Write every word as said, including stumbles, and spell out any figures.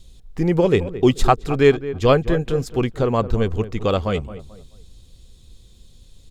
তিনি বলেন, ওই ছাত্রদের জয়েন্ট এন্ট্রান্স পরীক্ষার মাধ্যমে ভর্তি করা হয়নি।